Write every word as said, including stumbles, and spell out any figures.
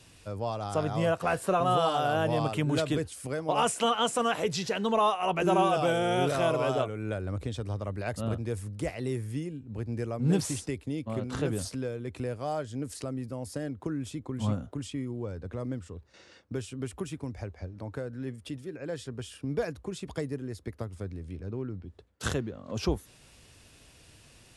فوالا صافي الدنيا قلعت راه انا ما كاين مشكل اصلا اصلا حيت جيت عندهم راه بعدا راه بخير بعدا لا لا ما كاينش هاد الهضره بالعكس بغيت ندير في كاع لي فيل بغيت ندير لا نفس تكنيك نفس ليكليراج نفس لا ميز اون سين كلشي كلشي كلشي هو هذاك لا ميم شوز باش باش كلشي يكون بحال بحال دونك هاد لي بتيت فيل علاش باش من بعد كلشي يبقى يدير لي سبيكتاكل في هاد لي فيل هذا هو لو بوت تري بيان شوف